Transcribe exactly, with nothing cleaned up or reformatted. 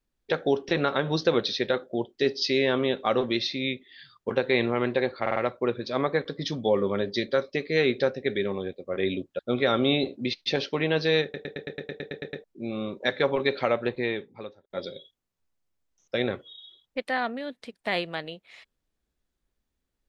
এটা করতে না, আমি বুঝতে পারছি সেটা করতে চেয়ে আমি আরো বেশি ওটাকে এনভায়রনমেন্টটাকে খারাপ করে ফেলছি। আমাকে একটা কিছু বলো, মানে যেটা থেকে এইটা থেকে বেরোনো যেতে পারে এই লুপটা, কারণ কি আমি বিশ্বাস করি না যে উম একে অপরকে খারাপ রেখে ভালো থাকা যায়, তাই না? এটা আমিও ঠিক তাই মানি।